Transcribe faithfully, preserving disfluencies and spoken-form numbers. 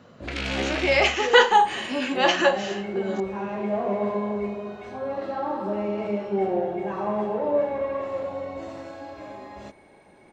It's okay.